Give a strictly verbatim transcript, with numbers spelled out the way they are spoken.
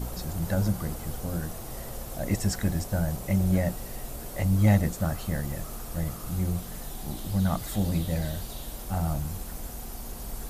He says he doesn't break his word. Uh, it's as good as done, and yet, and yet it's not here yet, right? You, we're not fully there. Um,